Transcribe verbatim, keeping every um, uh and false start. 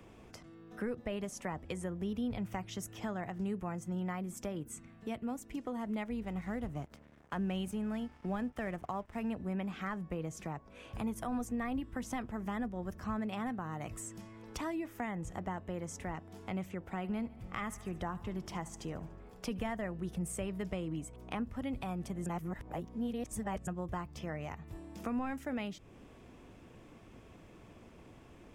Group beta strep is the leading infectious killer of newborns in the United States, yet most people have never even heard of it. Amazingly, one-third of all pregnant women have beta strep, and it's almost ninety percent preventable with common antibiotics. Tell your friends about beta strep, and if you're pregnant, ask your doctor to test you. Together, we can save the babies and put an end to this never-needed bacteria. For more information,